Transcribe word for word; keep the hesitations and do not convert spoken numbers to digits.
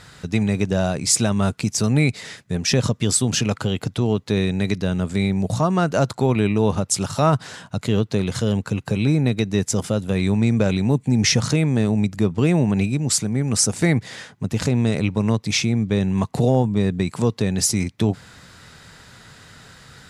ילדים נגד האסלאם הקיצוני, בהמשך הפרסום של הקריקטורות נגד הנביא מוחמד, עד כה ללא הצלחה. הקריאות לחרם כלכלי נגד צרפת והאיומים באלימות נמשכים ומתגברים, ומנהיגים מוסלמים נוספים מתיחים עלבונות אישיים בין מקרו בעקבות נשיא טורקיה.